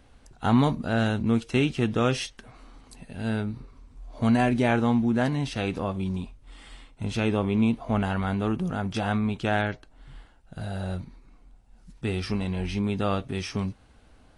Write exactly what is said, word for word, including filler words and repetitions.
اما نکته‌ای که داشت هنرگردان بودن شهید آوینی. شهید آوینی هنرمندا رو دور هم جمع میکرد، بهشون انرژی میداد، بهشون